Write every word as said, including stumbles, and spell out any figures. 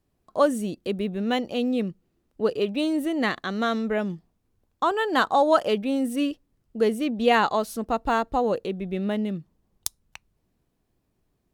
Ozzy Ebibiman anim wɔ Edwindzi na Amambra mu. Ɔno na ɔwɔ Edwindzi guadzibea a ɔso papaapa wɔ Ebibiman mu.